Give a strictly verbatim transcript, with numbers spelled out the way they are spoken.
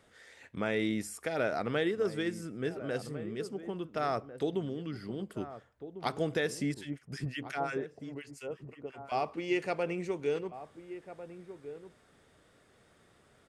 Mas, cara, na maioria das vezes, Mas, mesmo, cara, na assim, maioria das mesmo quando vezes, tá mesmo todo assim, mundo mesmo quando junto, tá todo mundo acontece isso junto, de, de ficar acontece isso conversando, de trocando ficar papo e acaba nem conversando, trocando jogando papo e acaba nem jogando